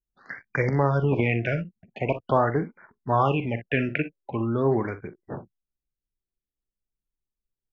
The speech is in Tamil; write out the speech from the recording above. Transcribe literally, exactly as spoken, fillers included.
கைம்மாறு வேண்டாம் கடப்பாடு மாறி மட்டென்று கொல்லோ உலகு.